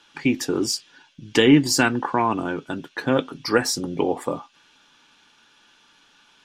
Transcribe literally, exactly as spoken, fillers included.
Peters, Dave Zancrano and Kirk Dressendorfer.